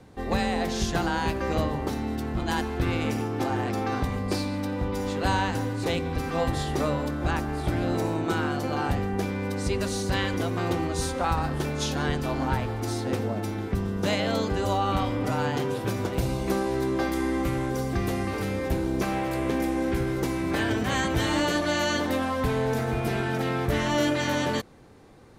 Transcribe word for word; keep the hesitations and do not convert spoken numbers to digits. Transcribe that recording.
Where shall I go on that big black night? Should I take the coast road back through my life? See the sand, the moon, the stars that shine the light and say, well, they'll do all right for me.